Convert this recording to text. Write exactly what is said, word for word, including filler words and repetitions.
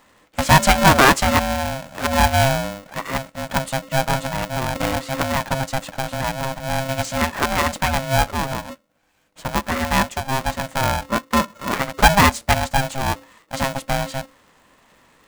Så jeg tænkte mig bare til at kom til psykologsværk nu, og jeg er sikker på, at jeg kommer til psykologsværk nu, men jeg kan sige, at jeg kan springe lige op nu. Så nu kan jeg være to uger, hvis han får, og han kan kun være spændt en tur, hvis han får spændt sig.